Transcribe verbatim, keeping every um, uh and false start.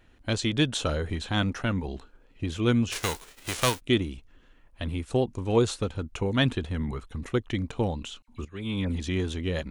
As he did so, his hand trembled, his limbs shook, he felt giddy, and he thought the voice that had tormented him with conflicting taunts was ringing in his ears again.